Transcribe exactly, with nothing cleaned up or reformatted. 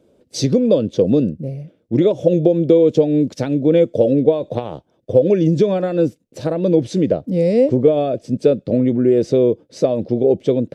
지금 논점은 네. 우리가 홍범도 정 장군의 공과 과, 공을 인정 안 하는 사람은 없습니다. 예. 그가 진짜 독립을 위해서 싸운 그거 업적은